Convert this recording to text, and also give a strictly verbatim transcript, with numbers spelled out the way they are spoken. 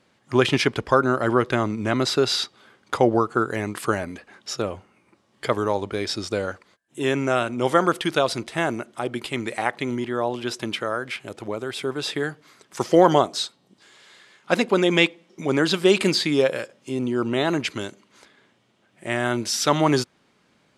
Relationship to partner, I wrote down nemesis, coworker, and friend. So covered all the bases there. In uh, November of two thousand ten, I became the acting meteorologist in charge at the Weather Service here for four months. I think when they make, when there's a vacancy in your management and someone is